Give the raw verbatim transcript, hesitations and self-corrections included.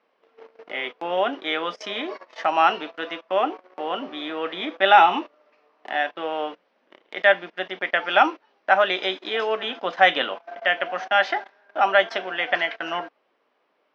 এই কোণ এওসি সমান বিপরীত কোণ কোণ বিওডি পেলাম। তো এটার বিপরীত এটা পেলাম, তাহলে এই এওডি কোথায় গেল, এটা একটা প্রশ্ন আসে। তো আমরা ইচ্ছে করলে এখানে একটা নোট